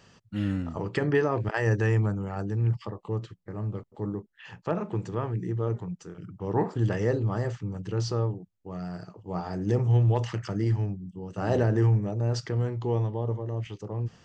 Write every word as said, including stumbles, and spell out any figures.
امم. هو كان بيلعب معايا دايما ويعلمني الحركات والكلام ده كله. فانا كنت بعمل ايه بقى، كنت بروح للعيال اللي معايا في المدرسه و... واعلمهم واضحك عليهم واتعالى عليهم، انا ناس كمان كو انا بعرف العب شطرنج.